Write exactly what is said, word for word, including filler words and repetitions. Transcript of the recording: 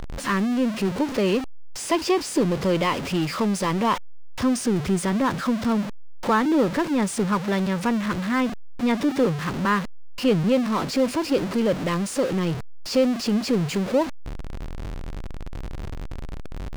án nghiên cứu quốc tế. Sách chép sử một thời đại thì không gián đoạn, thông sử thì gián đoạn không thông. Quá nửa các nhà sử học là nhà văn hạng hai, nhà tư tưởng hạng ba. Hiển nhiên họ chưa phát hiện quy luật đáng sợ này trên chính trường Trung Quốc.